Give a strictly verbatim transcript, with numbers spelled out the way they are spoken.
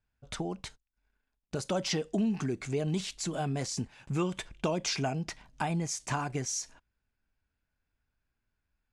Tod? Das deutsche Unglück wäre nicht zu ermessen, wird Deutschland eines Tages